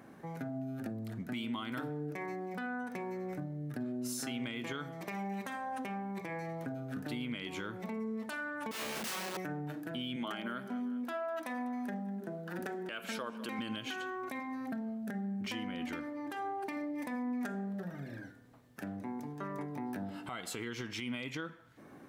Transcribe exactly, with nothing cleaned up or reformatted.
B minor, C major, D major, E minor, F sharp diminished, G major. All right, so here's your G major.